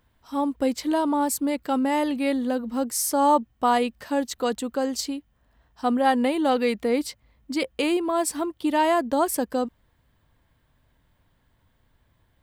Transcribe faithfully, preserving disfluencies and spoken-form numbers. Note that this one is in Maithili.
हम पछिला मासमे कमायल गेल लगभग सब पाइ खर्च कऽ चुकल छी। हमरा नहि लगैत अछि जे एहि मास हम किराया दऽ सकब।